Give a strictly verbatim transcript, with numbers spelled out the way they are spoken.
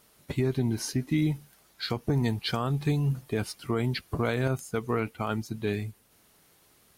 Appeared in the city, shopping and chanting their strange prayers several times a day.